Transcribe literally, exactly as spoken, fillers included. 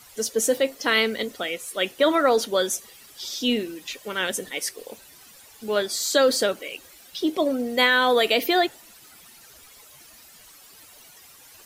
the specific time and place. Like, Gilmore Girls was huge when I was in high school. Was so, so big. People now, like, I feel like